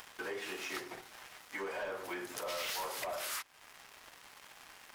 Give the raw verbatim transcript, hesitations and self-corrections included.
relationship you have with uh, God Father.